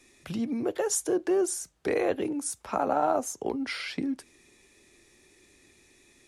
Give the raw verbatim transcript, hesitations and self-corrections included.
blieben Reste des Beringspalas und Schild.